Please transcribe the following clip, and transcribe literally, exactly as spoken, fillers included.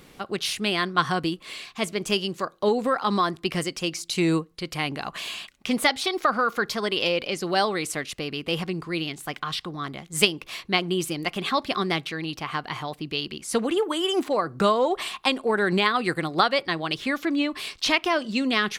which Schman, my hubby, has been taking for over a month because it takes two to tango. Conception for her fertility aid is well-researched, baby. They have ingredients like ashwagandha, zinc, magnesium that can help you on that journey to have a healthy baby. So what are you waiting for? Go and order now. You're going to love it, and I want to hear from you. Check out unnatural